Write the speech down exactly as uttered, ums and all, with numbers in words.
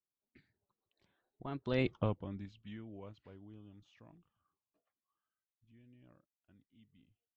One play upon this view was by William Strong, Junior and E B